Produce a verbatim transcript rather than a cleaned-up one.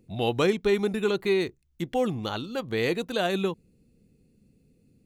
Mobile പേയ്മെന്റുകളൊക്കെ ഇപ്പോൾ നല്ല വേഗത്തിലായല്ലോ.